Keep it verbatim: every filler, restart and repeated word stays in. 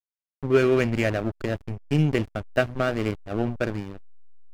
Luego vendría la búsqueda sin fin del fantasma del eslabón perdido.